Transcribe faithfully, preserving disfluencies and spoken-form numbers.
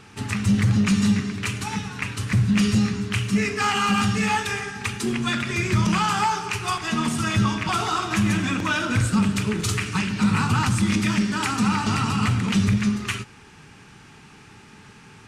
Mi cara tiene un vestido blanco que no se lo pone ni en el Jueves Santo. Ay, tarara, sí, ay, tarara.